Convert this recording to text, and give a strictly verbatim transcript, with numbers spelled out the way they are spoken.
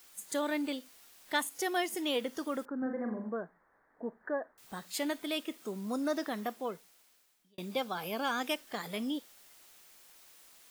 റെസ്റ്റോറന്റിൽ കസ്റ്റമേഴ്സിനെ എടുത്തു കൊടുക്കുന്നതിന് മുമ്പ് കുക്ക് ഭക്ഷണത്തിലേക്ക് തുമ്മുന്നത് കണ്ടപ്പോൾ എന്റെ വയറാകെ കലങ്ങി.